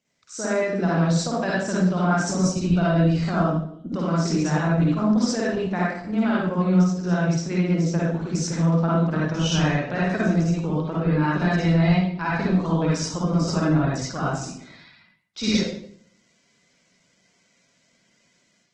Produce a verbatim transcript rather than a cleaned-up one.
Co je teda sto percent domácností vybavených domácich záhradným kompostermi, tak nemajú povinnosť vystriedieť zber kuchynského odpadu, pretože predchádzanie vzniku odpadu je nadradené akémukoľvek zhodnocovaniu a recyklácii. Čiže